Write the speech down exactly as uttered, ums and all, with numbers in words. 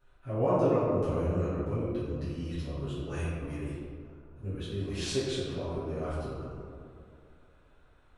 I wander up and down a about indeed, I was leg weary, and it was nearly six o'clock in the afternoon.